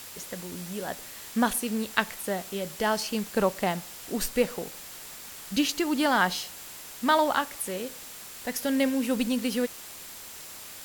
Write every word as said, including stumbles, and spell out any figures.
s tebou sdílet. Masivní akce je dalším krokem k úspěchu. Když ty uděláš malou akci, tak to nemůžou být nikdy život.